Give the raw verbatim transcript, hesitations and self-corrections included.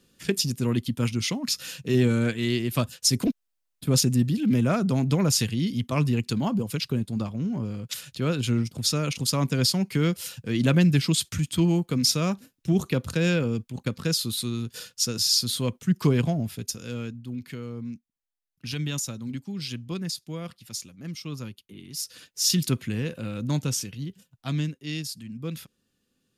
En fait, il était dans l'équipage de Shanks. Et euh, et enfin, c'est con. Tu vois, c'est débile, mais là, dans, dans la série, il parle directement. Ah ben en fait, je connais ton daron. Euh, tu vois, je, je trouve ça, je trouve ça intéressant que euh, il amène des choses plutôt comme ça pour qu'après, euh, pour qu'après, ce, ce, ça, ce soit plus cohérent en fait. Euh, donc. Euh, J'aime bien ça. Donc, du coup, j'ai bon espoir qu'il fasse la même chose avec Ace. S'il te plaît, euh, dans ta série, amène Ace d'une bonne façon.